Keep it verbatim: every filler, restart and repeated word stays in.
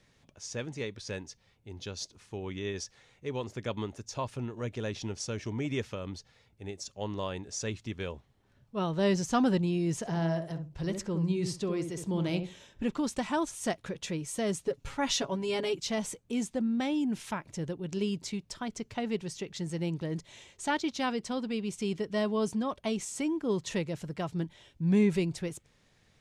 seventy-eight percent in just four years. It wants the government to toughen regulation of social media firms in its online safety bill. Well, those are some of the news, uh, uh, political news stories this morning. But of course, the Health Secretary says that pressure on the N H S is the main factor that would lead to tighter COVID restrictions in England. Sajid Javid told the B B C that there was not a single trigger for the government moving to its